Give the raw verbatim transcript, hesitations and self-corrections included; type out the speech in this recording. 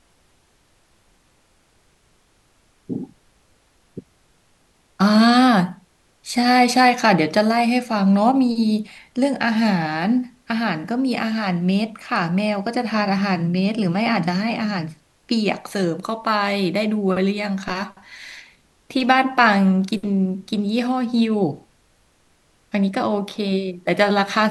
อ่าใช่ใช่ค่ะเดี๋ยวจะไล่ให้ฟังเนาะมีเรื่องอาหารอาหารก็มีอาหารเม็ดค่ะแมวก็จะทานอาหารเม็ดหรือไม่อาจจะให้อาหารเปียกเสริมเข้าไปได้ดูไว้หรือยังคะที่บ้านปังกินกินยี่ห้อฮิวอันนี้ก็โอเคแต่จะราคา